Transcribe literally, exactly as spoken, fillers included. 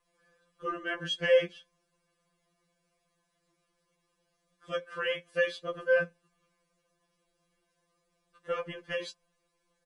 Go to members page. Click create Facebook event. Copy and paste